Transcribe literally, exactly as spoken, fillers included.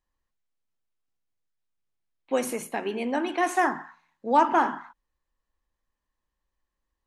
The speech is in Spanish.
Pues está viniendo a mi casa. Guapa,